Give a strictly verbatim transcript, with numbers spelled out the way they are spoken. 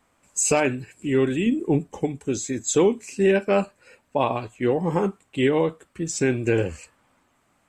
Sein Violin- und Kompositionslehrer war Johann Georg Pisendel.